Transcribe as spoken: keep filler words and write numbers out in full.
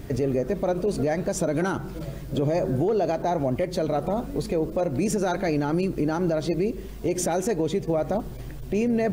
Jail गए थे, परंतु उस गैंग का सरगना जो है वो लगातार वांटेड चल रहा था। उसके ऊपर बीस हज़ार का इनामी इनाम राशि भी एक साल से घोषित हुआ था। टीम ने